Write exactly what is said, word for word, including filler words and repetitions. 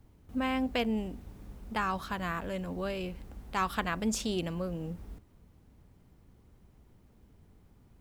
แม่งเป็นดาวคณะเลยนะเว้ยดาวคณะบัญชีนะมึง